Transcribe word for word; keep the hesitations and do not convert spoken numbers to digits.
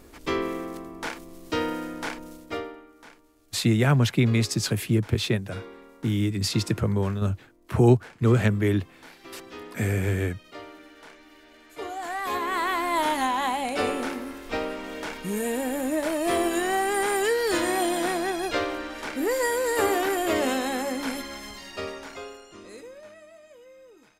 Siger, jeg har måske mistet tre fire patienter i de sidste par måneder på noget, han vil øh,